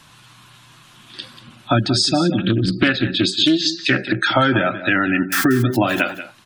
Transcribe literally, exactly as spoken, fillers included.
I decided it was better to just get the code out there and improve it later.